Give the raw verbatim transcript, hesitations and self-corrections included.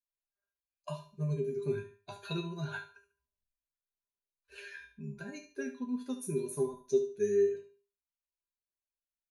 あ、名前が出てこない。あ、カルボナーラ。だいたいこのふたつに収まっちゃって、